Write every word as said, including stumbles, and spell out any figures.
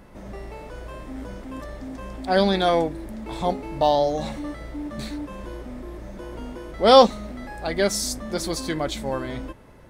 I only know hump ball. Well, I guess this was too much for me.